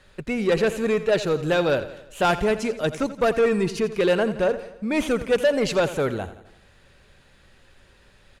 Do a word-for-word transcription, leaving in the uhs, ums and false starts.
ती यशस्वीरित्या शोधल्यावर साठ्याची अचूक पातळी निश्चित केल्यानंतर मी सुटकेचा निश्वास सोडला.